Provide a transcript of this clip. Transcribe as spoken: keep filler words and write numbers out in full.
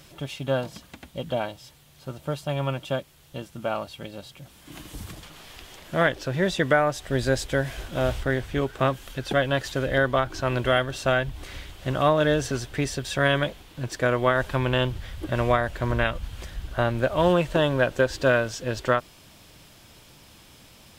After she does, it dies. So the first thing I'm going to check is the ballast resistor. Alright, so here's your ballast resistor uh, for your fuel pump. It's right next to the air box on the driver's side. And all it is is a piece of ceramic. It's got a wire coming in and a wire coming out. Um, the only thing that this does is drop